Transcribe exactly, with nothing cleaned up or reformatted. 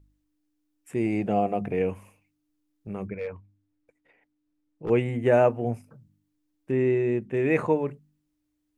Sí, no, no creo, no creo. Oye, ya, pues, te, te dejo.